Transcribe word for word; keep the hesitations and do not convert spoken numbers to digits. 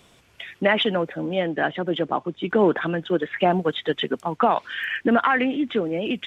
national 层面的消费者保护机构他们做的 Scam Watch 的这个报告。那么二零一九年一